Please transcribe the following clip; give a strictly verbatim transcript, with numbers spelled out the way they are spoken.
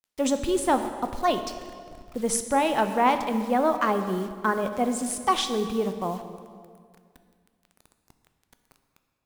There's a piece of a plate with a spray of red and yellow ivy on it that is especially beautiful.